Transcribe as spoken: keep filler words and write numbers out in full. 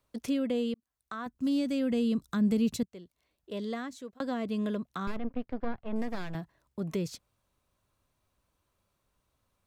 ബുദ്ധിയുടെയും ആത്മീയതയുടെയും അന്തരീക്ഷത്തിൽ എല്ലാ ശുഭകാര്യങ്ങളും ആരംഭിക്കുക എന്നതാണ് ഉദ്ദേശ്യം.